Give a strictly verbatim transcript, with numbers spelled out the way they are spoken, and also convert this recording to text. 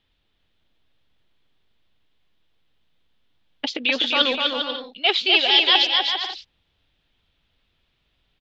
بس بيوصلوا. نفسي يبقى نفس